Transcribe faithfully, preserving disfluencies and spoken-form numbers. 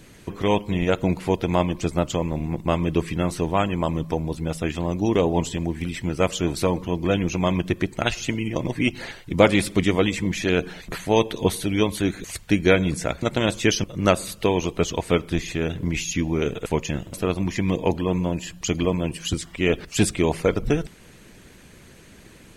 Wielokrotnie, jaką kwotę mamy przeznaczoną, mamy dofinansowanie, mamy pomoc miasta Zielona Góra, łącznie mówiliśmy zawsze w zaokrągleniu, że mamy te piętnaście milionów i, i bardziej spodziewaliśmy się kwot oscylujących w tych granicach. Natomiast cieszy nas to, że też oferty się mieściły w kwocie. Teraz musimy oglądnąć, przeglądać wszystkie, wszystkie oferty.